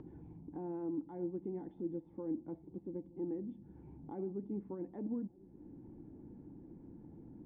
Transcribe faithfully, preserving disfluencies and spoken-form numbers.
Um, I was looking actually just for an, a specific image. I was looking for an Edward